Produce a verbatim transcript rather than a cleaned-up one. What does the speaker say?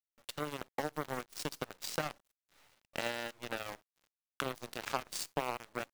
reptilian overlord system itself, and, you know, goes into how to spawn a